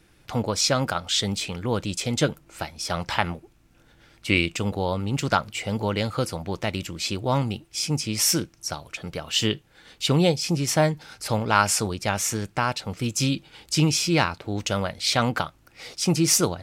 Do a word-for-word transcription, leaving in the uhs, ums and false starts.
通过香港申请落地签证返乡探母。据中国民主党全国联合总部代理主席汪敏星期四早晨表示，熊燕星期三从拉斯维加斯搭乘飞机，经西雅图转往香港，星期四晚